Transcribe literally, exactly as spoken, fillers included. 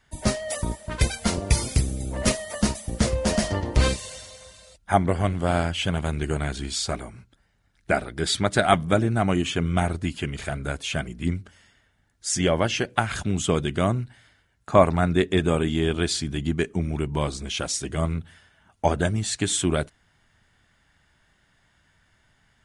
همراهان و شنوندگان عزیز سلام. در قسمت اول نمایش مردی که میخندد شنیدیم سیاوش اخموزادگان، کارمند اداره رسیدگی به امور بازنشستگان، آدمی است که صورت